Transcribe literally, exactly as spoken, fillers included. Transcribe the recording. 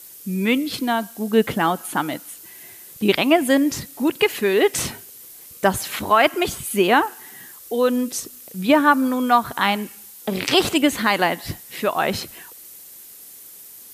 Münchner Google Cloud Summits. Die Ränge sind gut gefüllt. Das freut mich sehr. Und wir haben nun noch ein richtiges Highlight für euch.